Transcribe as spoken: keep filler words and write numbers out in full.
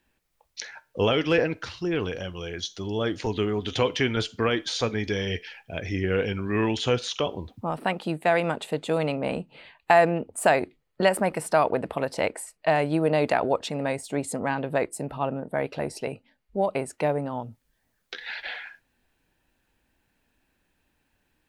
Loudly and clearly, Emily. It's delightful to be able to talk to you on this bright, sunny day uh, here in rural South Scotland. Well, thank you very much for joining me. Um, so let's make a start with the politics. Uh, you were no doubt watching the most recent round of votes in Parliament very closely. What is going on?